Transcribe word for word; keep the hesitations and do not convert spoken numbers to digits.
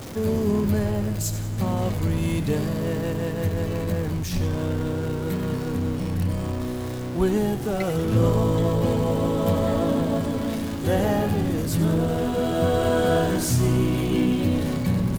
fullness of redemption with the Lord there is mercy.